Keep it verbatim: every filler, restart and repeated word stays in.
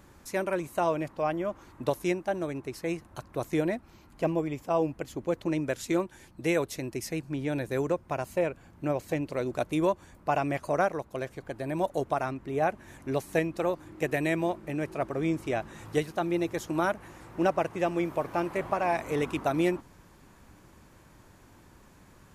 Se han realizado en estos años doscientas noventa y seis actuaciones que han movilizado un presupuesto, una inversión de ochenta y seis millones de euros para hacer nuevos centros educativos, para mejorar los colegios que tenemos o para ampliar los centros que tenemos en nuestra provincia. Y a ello también hay que sumar una partida muy importante para el equipamiento